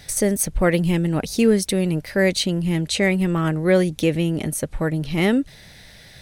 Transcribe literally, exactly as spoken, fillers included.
supporting him in what he was doing, encouraging him, cheering him on, really giving and supporting him.